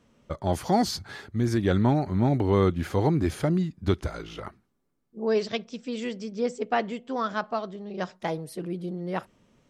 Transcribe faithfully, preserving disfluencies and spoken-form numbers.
en France, mais également membre du Forum des familles d'otages. Oui, je rectifie juste Didier, c'est pas du tout un rapport du New York Times, celui du New York